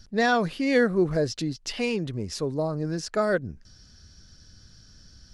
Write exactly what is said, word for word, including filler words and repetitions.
Now hear who has detained me so long in this garden.